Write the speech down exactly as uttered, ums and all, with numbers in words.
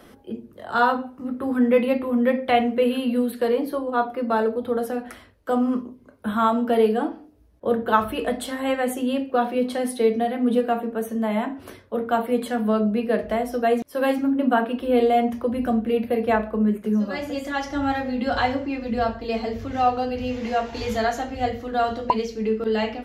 आप two hundred या two hundred ten पे ही यूज़ करें, सो वो आपके बालों को थोड़ा सा कम हार्म करेगा। और काफ़ी अच्छा है, वैसे ये काफ़ी अच्छा स्ट्रेटनर है, मुझे काफ़ी पसंद आया और काफ़ी अच्छा वर्क भी करता है। सो गाइज सो गाइज मैं अपनी बाकी की हेयर लेंथ को भी कंप्लीट करके आपको मिलती हूँ। so गाइज ये था आज का हमारा वीडियो। आई होप ये वीडियो आपके लिए हेल्पफुल रहा होगा। अगर ये वीडियो आपके लिए ज़रा सा भी हेल्पफुल रहा हो तो मेरे इस वीडियो को लाइक